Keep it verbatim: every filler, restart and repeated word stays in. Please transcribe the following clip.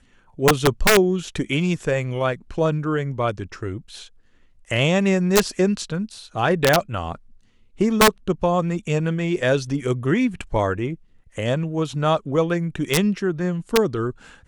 was opposed to anything like plundering by the troops, and in this instance, I doubt not, he looked upon the enemy as the aggrieved party, and was not willing to injure them further